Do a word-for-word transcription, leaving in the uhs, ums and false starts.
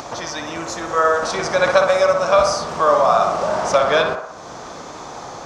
She's a YouTuber. She's gonna come hang out at the house for a while. Sound good?